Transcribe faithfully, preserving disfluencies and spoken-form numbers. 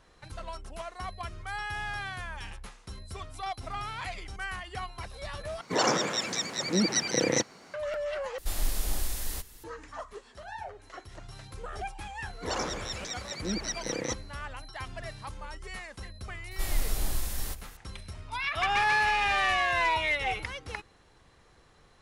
ตลอดทัวร์รับวันแม่สุดเซอร์ไพรส์แม่ย่องมาเที่ยวด้วยนาหลังจากไม่ได้ทำมายี่สิบปี